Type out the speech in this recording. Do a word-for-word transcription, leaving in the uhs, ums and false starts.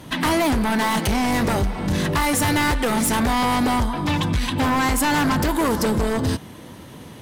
Alembona kembo aizana donsa momo no aizana matugutugu